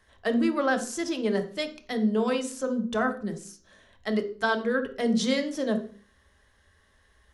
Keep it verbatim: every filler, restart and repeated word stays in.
and we were left sitting in a thick and noisome darkness, and it thundered and gins in a